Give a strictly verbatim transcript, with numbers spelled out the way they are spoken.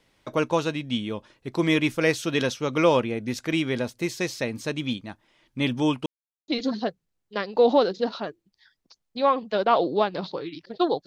qualcosa di Dio, è come il riflesso della sua gloria e descrive la stessa essenza divina. Nel volto 其实很难过，或者是很希望得到五万的回礼，可是我